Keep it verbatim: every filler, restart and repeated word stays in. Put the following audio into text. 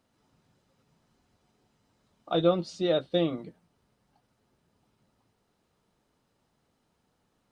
I don't see a thing.